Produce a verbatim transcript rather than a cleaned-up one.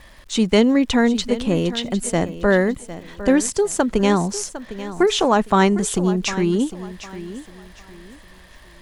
She then returned to the cage and said, "Bird, there is still something else. Where shall I find the singing tree?"